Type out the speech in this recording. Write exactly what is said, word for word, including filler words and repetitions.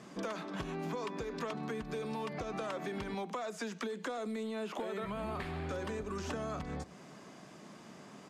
Tá, voltei pra pedir multa da vi mesmo pra se explicar minha esquadra. Tá me bruxar.